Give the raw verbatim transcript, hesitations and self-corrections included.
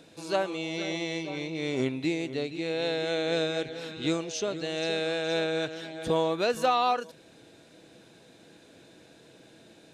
زمین دیده گریون شده تو بذار